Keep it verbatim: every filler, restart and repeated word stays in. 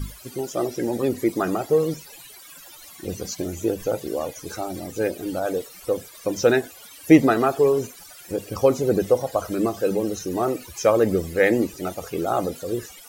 סיפור שאנשים אומרים fit my matters, איזה אשכנזי יצאתי, וואו, סליחה, זה אין בעיה, טוב, לא משנה, fit my macros, וככל שזה בתוך הפחמימה, חלבון ושומן, אפשר לגוון מבחינת אכילה, אבל צריך